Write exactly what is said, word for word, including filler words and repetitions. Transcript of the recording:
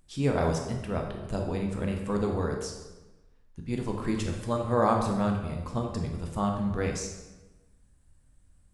Here I was interrupted without waiting for any further words. The beautiful creature flung her arms around me and clung to me with a fond embrace.